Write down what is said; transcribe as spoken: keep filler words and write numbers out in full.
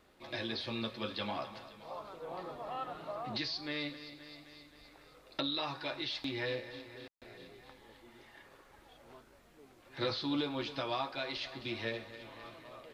अहले सुन्नत वल जमात, जिसमें अल्लाह का इश्क है, रसूल मुज्तबा का इश्क भी है,